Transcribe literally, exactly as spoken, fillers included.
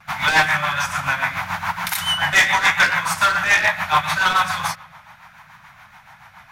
ఇలాంటి వస్తున్నవి అంటే ఇప్పుడు ఇక్కడ వస్తుంటే అంశాల